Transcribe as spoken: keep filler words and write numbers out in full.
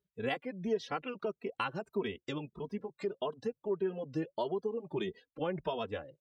Racket দিয়ে শাটলকককে আঘাত করে এবং প্রতিপক্ষের অর্ধেক কোর্টের মধ্যে অবতরণ করে পয়েন্ট পাওয়া যায়।